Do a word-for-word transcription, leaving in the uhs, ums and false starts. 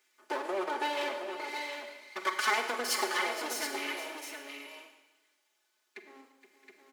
と思うので、また変えてほしくないですよね。